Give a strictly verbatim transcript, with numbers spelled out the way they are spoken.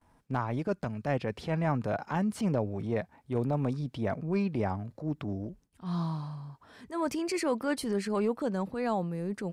哪一个等待着天亮的安静的午夜有那么一点微凉孤独？哦，那么听这首歌曲的时候，有可能会让我们有一种